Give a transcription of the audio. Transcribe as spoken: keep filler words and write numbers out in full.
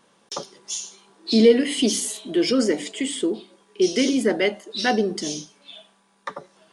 Il est le fils de Joseph Tussaud et d'Elizabeth Babington.